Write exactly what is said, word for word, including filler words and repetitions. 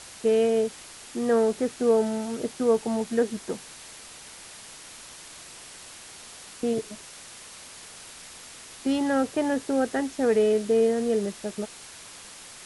que no, que estuvo, estuvo como flojito. Sí, sí, no, que no estuvo tan chévere el de Daniel me estás